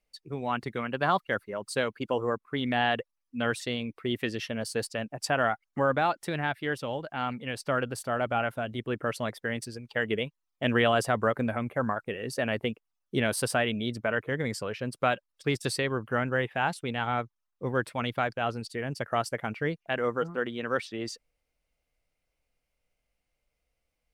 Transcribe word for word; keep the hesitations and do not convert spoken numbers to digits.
who want to go into the healthcare field. So people who are pre-med, nursing, pre-physician assistant, et cetera. We're about two and a half years old. Um, you know, started the startup out of uh, deeply personal experiences in caregiving and realized how broken the home care market is. And I think, you know, society needs better caregiving solutions, but pleased to say we've grown very fast. We now have over twenty-five thousand students across the country at over thirty universities.